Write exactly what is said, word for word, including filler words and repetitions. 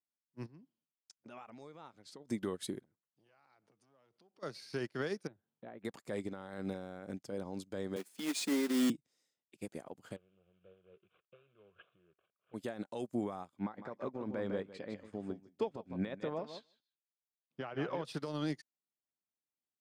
Mm-hmm. Dat waren mooie wagens, toch, die ik doorstuurde? Ja, dat waren toppers, zeker weten. Ja, ik heb gekeken naar een, uh, een tweedehands B M W vier serie. Ik heb jou op een gegeven moment een B M W X één doorgestuurd. Vond jij een Opel-wagen, maar ik had ook wel een B M W X één gevonden die toch wat netter was. Ja, die, als je dan een X